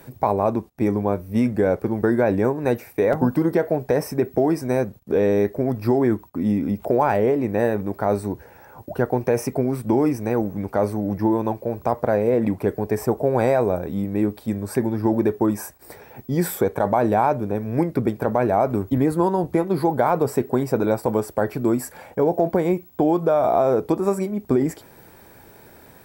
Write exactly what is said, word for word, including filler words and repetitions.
empalado por uma viga, por um vergalhão, né, de ferro, por tudo que acontece depois, né, é, com o Joel e, e com a Ellie, né, no caso, o que acontece com os dois, né, o, no caso, o Joel não contar pra Ellie o que aconteceu com ela, e meio que no segundo jogo depois isso é trabalhado, né, muito bem trabalhado, e mesmo eu não tendo jogado a sequência da Last of Us Parte dois, eu acompanhei toda a, todas as gameplays que